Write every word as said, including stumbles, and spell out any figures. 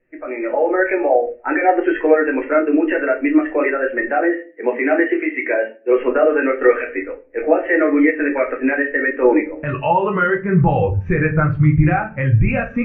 En el All-American Mall han ganado sus colores demostrando muchas de las mismas cualidades mentales, emocionales y físicas de los soldados de nuestro ejército, el cual se enorgullece de patrocinar este evento único. El All-American Bowl se retransmitirá el día cinco